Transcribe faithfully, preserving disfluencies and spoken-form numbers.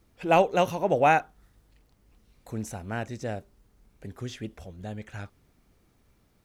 แล้วแล้วเขาก็บอกว่าคุณสามารถที่จะเป็นคู่ชีวิตผมได้ไหมครับ